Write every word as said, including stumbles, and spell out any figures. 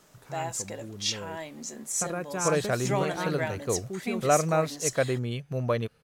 basket of chimes and cymbals thrown on the ground in supreme discordance. Learners Academy Mumbai